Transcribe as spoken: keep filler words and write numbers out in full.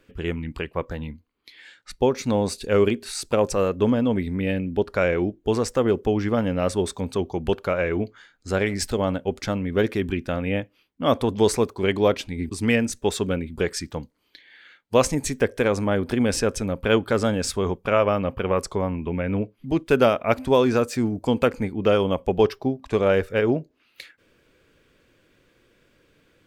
príjemným prekvapením. Spoločnosť Eurit, správca doménových mien .eu, pozastavil používanie názvov s koncovkou .eu zaregistrované občanmi Veľkej Británie, no a to v dôsledku regulačných zmien spôsobených Brexitom. Vlastníci tak teraz majú tri mesiace na preukázanie svojho práva na prevádzkovanú doménu, buď teda aktualizáciu kontaktných údajov na pobočku, ktorá je v é ú,